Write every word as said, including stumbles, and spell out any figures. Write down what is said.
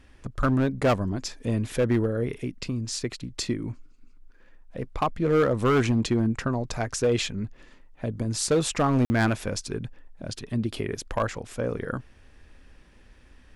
the permanent government in February eighteen sixty-two. A popular aversion to internal taxation had been so strongly manifested as to indicate its partial failure.